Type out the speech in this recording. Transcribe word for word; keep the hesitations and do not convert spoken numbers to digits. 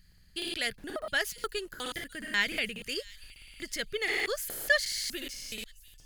ఈ క్లర్క్ను bus booking కౌంటర్కు దారి అడిగితే వాడు చెప్పినందుకు సంతోషమనిపించింది.